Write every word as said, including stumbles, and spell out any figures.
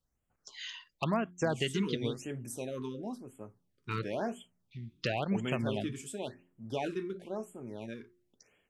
Ama ya dediğim gibi şey bir senaryo olmaz mısın? Evet. Değer. Değer muhtemelen. O mentaliteyi düşünsene. Geldin mi kralsın yani.